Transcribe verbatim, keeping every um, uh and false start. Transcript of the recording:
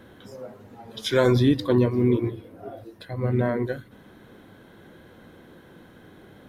Yacuranze iyitwa Nyamunini, Kamananga.